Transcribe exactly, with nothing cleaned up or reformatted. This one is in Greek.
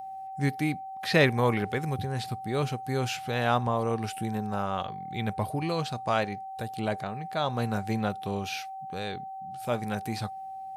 Διότι ξέρουμε όλοι, ρε παιδί μου, ότι είναι ένας ηθοποιός ο οποίος ε, άμα ο ρόλος του είναι να είναι παχουλός θα πάρει τα κιλά κανονικά, άμα είναι αδύνατος ε, θα δυνατήσει